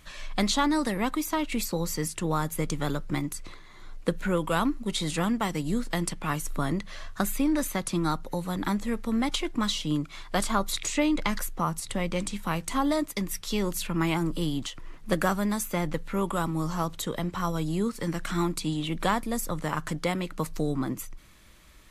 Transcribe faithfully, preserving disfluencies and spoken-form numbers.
and channel the requisite resources towards their development. The program, which is run by the Youth Enterprise Fund, has seen the setting up of an anthropometric machine that helps trained experts to identify talents and skills from a young age. The governor said the program will help to empower youth in the county regardless of their academic performance.